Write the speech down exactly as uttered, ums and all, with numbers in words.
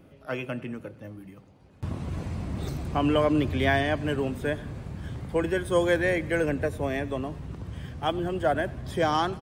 आगे कंटिन्यू करते हैं वीडियो। हम लोग अब निकले आए हैं अपने रूम से, थोड़ी देर सो गए थे, एक डेढ़ घंटा सोए हैं दोनों। अब हम जा रहे हैं थ्यान